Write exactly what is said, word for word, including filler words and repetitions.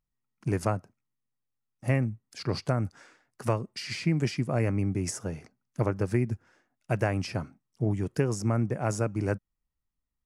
לבד. הן, שלושתן, כבר שישים ושבעה ימים בישראל. אבל דוד עדיין שם. הוא יותר זמן בעזה בלעד.